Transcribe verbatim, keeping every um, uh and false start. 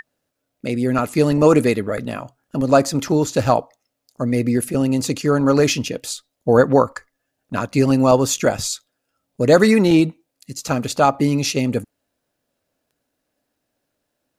Maybe you're not feeling motivated right now and would like some tools to help. Or maybe you're feeling insecure in relationships or at work, not dealing well with stress. Whatever you need, it's time to stop being ashamed of